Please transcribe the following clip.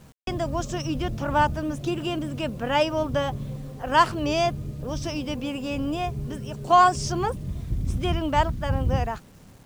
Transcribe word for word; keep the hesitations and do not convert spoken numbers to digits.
Енді осы үйде тұрбатымыз келгенімізге бір ай болды. Рахмет, осы үйде бергеніне біз қуанышымыз. Сіздердің барлықтарыңызға рахмет.